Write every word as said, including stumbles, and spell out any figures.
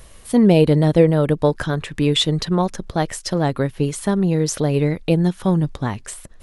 Edison made another notable contribution to multiplex telegraphy some years later in the phonoplex.